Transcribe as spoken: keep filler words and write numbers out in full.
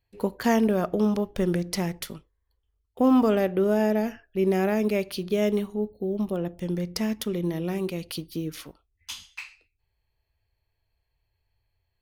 iko kando ya umbo pembe tatu. Umbo la duara lina rangi ya kijani huku umbo la pembe tatu lina rangi ya kijivu.